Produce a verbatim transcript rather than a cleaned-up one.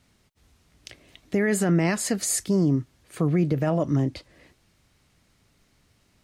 There is a massive scheme for redevelopment